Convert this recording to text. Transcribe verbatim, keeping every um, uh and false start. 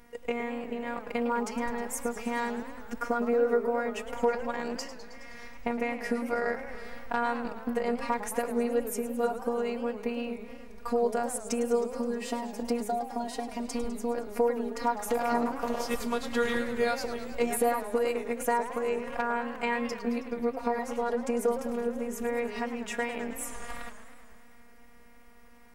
in, you know, in Montana, Spokane, the Columbia River Gorge, Portland, and Vancouver, um, the impacts that we would see locally would be coal dust, diesel pollution. So diesel pollution contains forty toxic chemicals. It's much dirtier than gasoline. Exactly, exactly. Um, and it requires a lot of diesel to move these very heavy trains.